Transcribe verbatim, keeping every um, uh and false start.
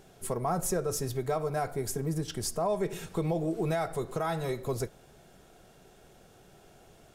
informacija, da se izbjegavaju nekakvi ekstremistički stavovi koji mogu u nekakvoj krajnjoj konsekvenciji